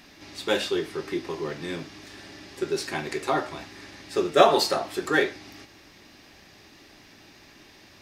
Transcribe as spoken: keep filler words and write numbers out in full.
especially for people who are new to this kind of guitar playing. So the double stops are great.